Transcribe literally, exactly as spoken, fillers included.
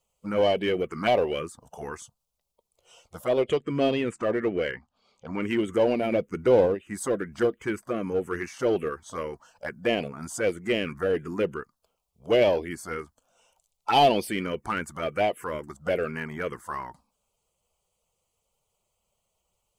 No idea what the matter was, of course. The feller took the money and started away, and when he was going out at the door, he sort of jerked his thumb over his shoulder, so, at Dan'l, and says again, very deliberate, "Well," he says, "I don't see no pints about that frog that's better than any other frog."